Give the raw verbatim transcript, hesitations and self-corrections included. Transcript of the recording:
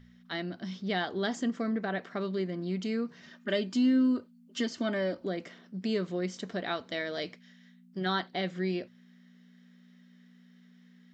I'm, yeah, less informed about it probably than you do, but I do just want to, like, be a voice to put out there, like, not every